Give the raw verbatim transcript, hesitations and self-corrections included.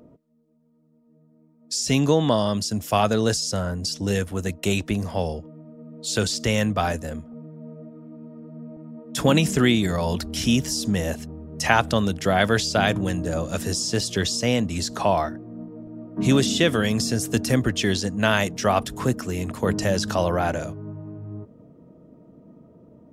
Single moms and fatherless sons live with a gaping hole, so stand by them. twenty-three-year-old Keith Smith tapped on the driver's side window of his sister Sandy's car. He was shivering since the temperatures at night dropped quickly in Cortez, Colorado.